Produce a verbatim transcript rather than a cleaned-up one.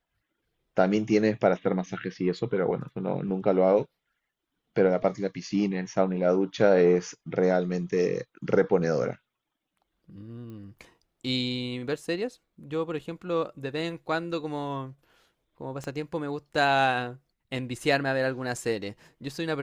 También tienes para hacer masajes y eso, pero bueno, eso no, nunca lo hago. Pero la parte de la piscina, el sauna y la ducha es realmente reponedora. Mm. ¿Y ver series? Yo, por ejemplo, de vez en cuando como, como pasatiempo me gusta enviciarme a ver alguna serie. Yo soy una